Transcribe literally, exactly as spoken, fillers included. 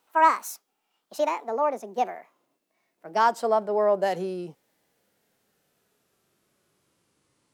for us. You see that? The Lord is a giver. For God so loved the world that he